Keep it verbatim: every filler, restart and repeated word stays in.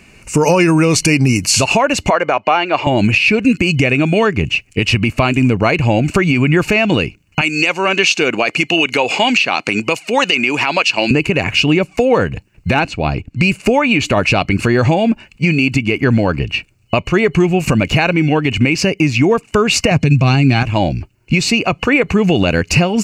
for all your real estate needs. The hardest part about buying a home shouldn't be getting a mortgage. It should be finding the right home for you and your family. I never understood why people would go home shopping before they knew how much home they could actually afford. That's why, before you start shopping for your home, you need to get your mortgage. A pre-approval from Academy Mortgage Mesa is your first step in buying that home. You see, a pre-approval letter tells